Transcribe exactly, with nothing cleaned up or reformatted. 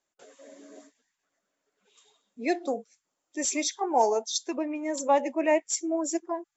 youtube ты слишком молод чтобы меня звать гулять музыка